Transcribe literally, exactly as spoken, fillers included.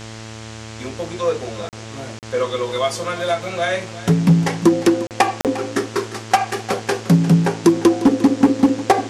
y un poquito de conga. Pero que lo que va a sonar de la conga es...